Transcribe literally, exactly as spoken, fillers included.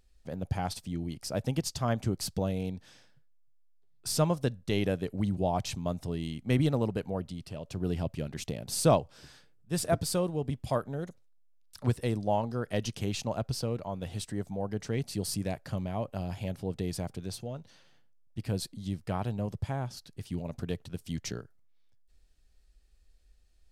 in the past few weeks. I think it's time to explain some of the data that we watch monthly, maybe in a little bit more detail to really help you understand. So this episode will be partnered with a longer educational episode on the history of mortgage rates. You'll see that come out a handful of days after this one, because you've got to know the past if you want to predict the future.